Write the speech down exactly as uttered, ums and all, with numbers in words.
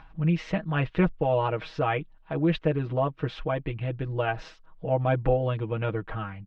When he sent my fifth ball out of sight, I wished that his love for swiping had been less, or my bowling of another kind.